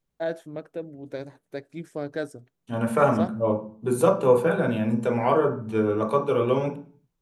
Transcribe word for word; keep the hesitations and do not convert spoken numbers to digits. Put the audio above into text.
قاعد في مكتب وتحت تكييف وهكذا. انا فاهمك، صح. اه بالظبط. هو فعلا يعني انت معرض لا قدر الله